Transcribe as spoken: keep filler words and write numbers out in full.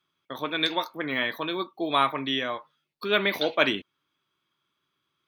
แต่คนจะนึกว่าเป็นยังไงคนนึกว่ากูมาคนเดียวเพื่อนไม่ครบอ่ะดิ